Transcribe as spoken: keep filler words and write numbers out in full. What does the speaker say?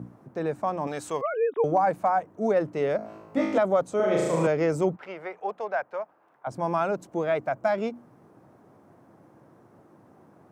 téléphone, on est sur Wi-Fi ou L T E, puis que la voiture est sur le réseau privé Autodata, à ce moment-là, tu pourrais être à Paris,